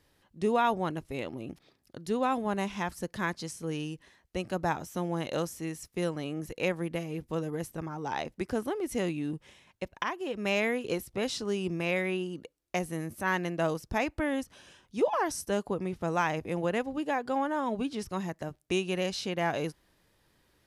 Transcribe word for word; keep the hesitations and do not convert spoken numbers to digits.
Do I want a family? Do I want to have to consciously think about someone else's feelings every day for the rest of my life? Because let me tell you, if I get married, especially married as in signing those papers, you are stuck with me for life. And whatever we got going on, we just gonna have to figure that shit out. Is